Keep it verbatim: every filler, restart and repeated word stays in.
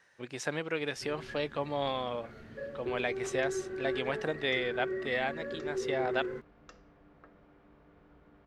Porque quizá mi progresión fue como, como la que seas, la que muestran de Darth de Anakin hacia Darth